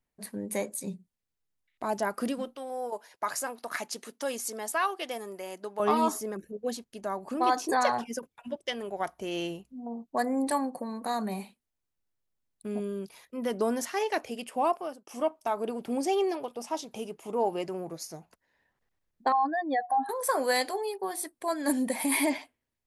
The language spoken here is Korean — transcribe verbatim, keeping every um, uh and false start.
존재지. 맞아. 그리고 또 막상 또 같이 붙어 있으면 싸우게 되는데 또 멀리 아, 있으면 보고 싶기도 하고 그런 게 진짜 맞아. 계속 반복되는 것 같아. 어, 완전 공감해. 어, 음, 근데 너는 사이가 되게 좋아 보여서 부럽다. 그리고 동생 있는 것도 사실 되게 부러워, 외동으로서. 나는 약간 항상 외동이고 싶었는데,